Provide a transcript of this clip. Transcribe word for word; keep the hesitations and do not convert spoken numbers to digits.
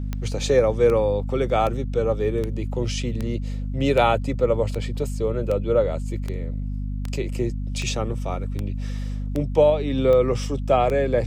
questa sera, ovvero collegarvi per avere dei consigli mirati per la vostra situazione da due ragazzi che, che, che ci sanno fare, quindi un po' il, lo sfruttare